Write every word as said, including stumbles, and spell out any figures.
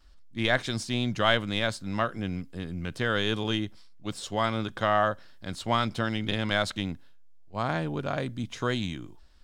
The action scene driving the Aston Martin in, in Matera, Italy, with Swan in the car, and Swan turning to him asking, "Why would I betray you?"